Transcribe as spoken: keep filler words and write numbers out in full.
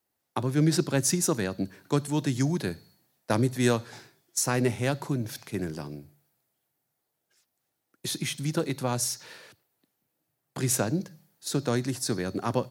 Aber wir müssen präziser werden. Gott wurde Jude, damit wir seine Herkunft kennenlernen. Es ist wieder etwas brisant, so deutlich zu werden. Aber